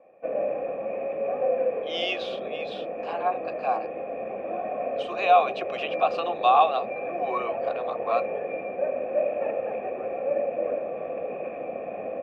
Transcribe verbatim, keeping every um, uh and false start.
Isso, isso. Caraca, cara. Surreal. É tipo, gente passando mal na rua. Caramba, quatro.